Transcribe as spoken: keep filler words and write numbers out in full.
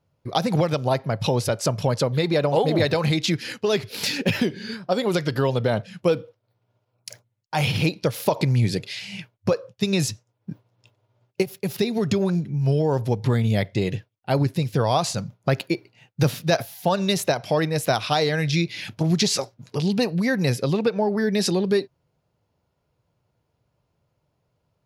I think one of them liked my post at some point. So maybe I don't, oh. maybe I don't hate you, but like, I think it was like the girl in the band, but I hate their fucking music. But thing is, if, if they were doing more of what Brainiac did, I would think they're awesome. Like it, the, that funness, that partiness, that high energy, but with just a little bit weirdness, a little bit more weirdness, a little bit